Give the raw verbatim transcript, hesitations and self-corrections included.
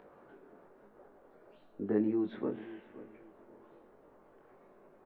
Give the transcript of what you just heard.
than usual.